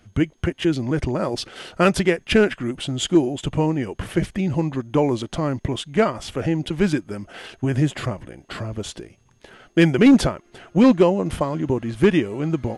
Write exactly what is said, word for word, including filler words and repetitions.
big pictures and little else, and to get church groups and schools to pony up fifteen hundred dollars a time plus gas for him to visit them with his travelling travesty. In the meantime, we'll go and file your buddy's video in the box